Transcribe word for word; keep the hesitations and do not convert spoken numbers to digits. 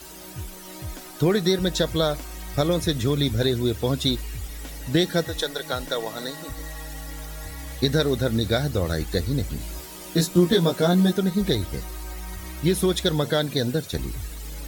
थोड़ी देर में चपला फलों से झोली भरे हुए पहुंची। देखा तो चंद्रकांता वहां नहीं। इधर उधर निगाह दौड़ाई, कहीं नहीं। इस टूटे मकान में तो नहीं गई है, ये सोचकर मकान के अंदर चली।